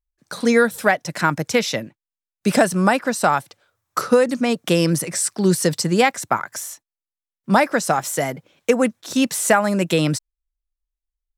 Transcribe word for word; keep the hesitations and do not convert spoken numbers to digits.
clear threat to competition because Microsoft could make games exclusive to the Xbox. Microsoft said it would keep selling the games